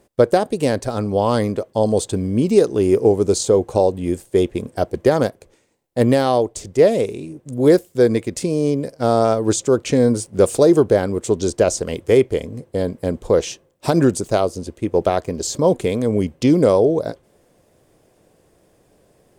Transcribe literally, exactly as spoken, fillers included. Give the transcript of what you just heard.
But that began to unwind almost immediately over the so-called youth vaping epidemic. And now today, with the nicotine uh, restrictions, the flavor ban, which will just decimate vaping and, and push hundreds of thousands of people back into smoking, and we do know